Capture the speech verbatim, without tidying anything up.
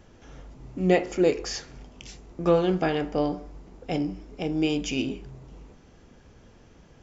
Netflix Golden Pineapple and M A G